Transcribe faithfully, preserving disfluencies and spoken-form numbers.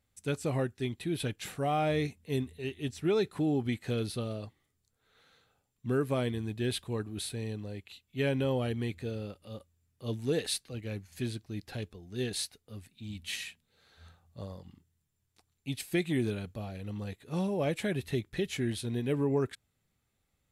that's a hard thing too, is I try, and it's really cool because uh, Mervine in the Discord was saying like, yeah, no, I make a, a, a list, like I physically type a list of each, um, each figure that I buy. And I'm like, oh, I try to take pictures and it never works.